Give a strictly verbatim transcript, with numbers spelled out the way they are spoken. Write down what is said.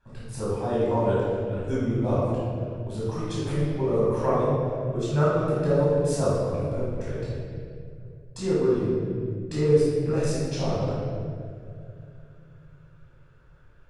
so highly honoured, and whom he loved, was a creature capable of a crime which none but the devil himself could have perpetrated. Dear William, dearest blessed child,